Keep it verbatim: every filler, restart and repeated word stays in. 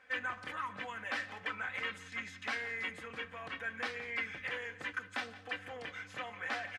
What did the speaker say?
And I one but when I M C skate, to live up the name and to perform some hat.